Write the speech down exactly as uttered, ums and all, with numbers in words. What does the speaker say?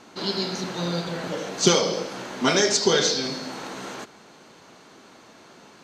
So, my next question